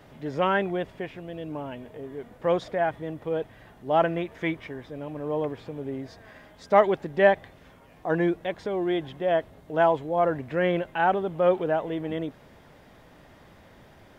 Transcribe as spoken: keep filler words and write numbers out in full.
designed with fishermen in mind. Pro staff input, a lot of neat features, and I'm going to roll over some of these. Start with the deck. Our new Exo Ridge deck allows water to drain out of the boat without leaving any